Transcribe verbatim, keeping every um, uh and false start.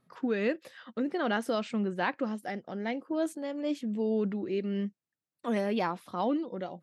Cool. Und genau, da hast du auch schon gesagt, du hast einen Onlinekurs nämlich, wo du eben, äh, ja, Frauen oder auch